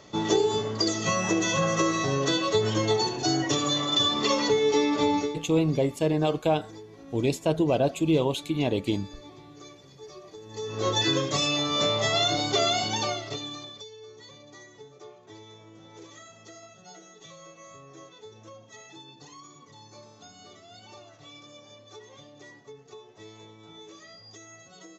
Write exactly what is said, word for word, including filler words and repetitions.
Txoen gaitzaren aurka, ureztatu baratxuri egoskinarekin.